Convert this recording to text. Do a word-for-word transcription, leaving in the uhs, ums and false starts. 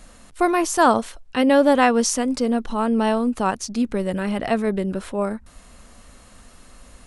For myself, I know that I was sent in upon my own thoughts deeper than I had ever been before.